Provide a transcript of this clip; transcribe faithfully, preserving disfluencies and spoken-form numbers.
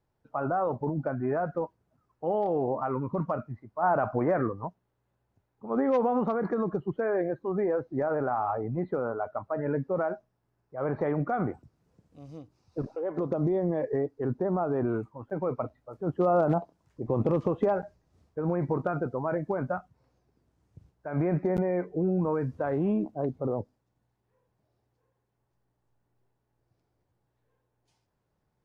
respaldado por un candidato o a lo mejor participar, apoyarlo, ¿no? Como digo, vamos a ver qué es lo que sucede en estos días ya de la inicio de la campaña electoral y a ver si hay un cambio. Uh-huh. Por ejemplo, también eh, el tema del Consejo de Participación Ciudadana y Control Social, que es muy importante tomar en cuenta, también tiene un noventa y... Ay, perdón.